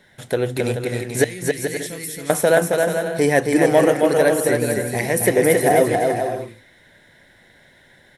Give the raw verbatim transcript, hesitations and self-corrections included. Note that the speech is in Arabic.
عشرة آلاف جنيه زي زي زي مثلا، هي هتجيله مره كل ثلاث سنين، هيحس بقيمتها قوي.